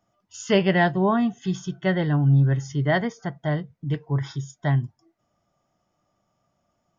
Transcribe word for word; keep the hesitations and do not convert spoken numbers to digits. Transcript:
Se graduó en Física de la Universidad Estatal de Kirguistán.